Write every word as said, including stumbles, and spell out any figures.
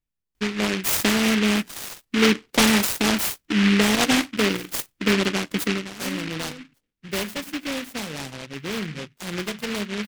manzana, ni pasas, nada de eso. De verdad que sí me da. Bueno, mira, de ese sitio de salada, de Denver, a mí lo que me gusta